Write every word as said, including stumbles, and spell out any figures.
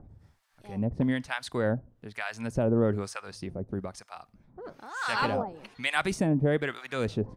Okay, yeah. Next time you're in Times Square, there's guys on the side of the road who will sell those to you for like three bucks a pop. Oh. Check it out. It may not be sanitary, but it will be delicious.